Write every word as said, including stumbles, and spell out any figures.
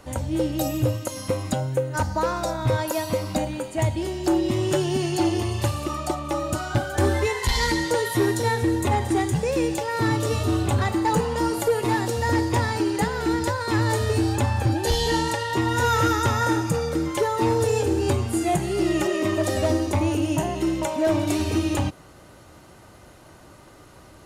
Apa yang terjadi? Mungkin aku sudah tak cantik lagi, atau kau sudah tak gairah lagi, hingga kau ingin jadi berganti. Kau ingin